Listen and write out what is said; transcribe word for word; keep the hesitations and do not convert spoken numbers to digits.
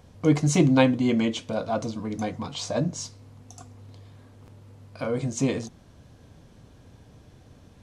We can see the name of the image, but that doesn't really make much sense. Uh, we can see it as